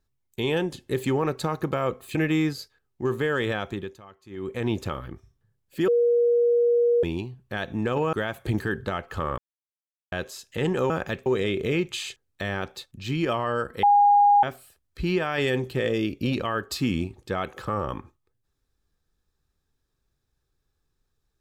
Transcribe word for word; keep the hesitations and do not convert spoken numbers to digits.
And if you want to talk about communities, we're very happy to talk to you anytime. Feel me at noah graf pinkert dot com. That's N O at O A H at G R A F P I N K E R T dot com.